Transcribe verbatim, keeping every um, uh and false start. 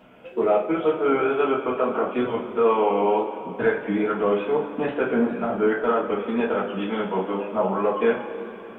Akurat, żeby, żeby potem trafiło do dyrekcji RDOŚ-u. Niestety na dyrektora RDOŚ-u nie trafiliśmy, bo był na urlopie.